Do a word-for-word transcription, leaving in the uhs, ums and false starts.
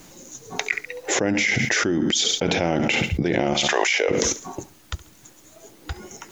French troops attacked the astroship.